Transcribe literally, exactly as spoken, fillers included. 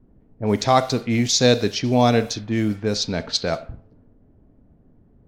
And we talked to, you said that you wanted to do this next step.